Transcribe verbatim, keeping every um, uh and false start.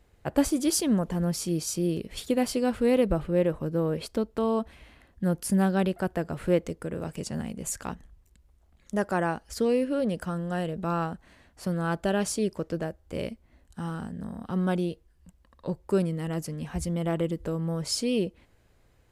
私自身も楽しいし、引き出しが増えれば増えるほど人とのつながり方が増えてくるわけじゃないですか。だからそういうふうに考えれば、その新しいことだってあのあんまり億劫にならずに始められると思うし、